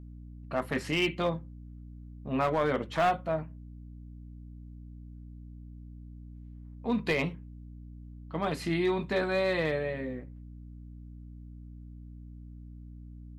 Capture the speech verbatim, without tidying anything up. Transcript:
cafecito, un agua de horchata, un té, ¿cómo decir? Un té de, de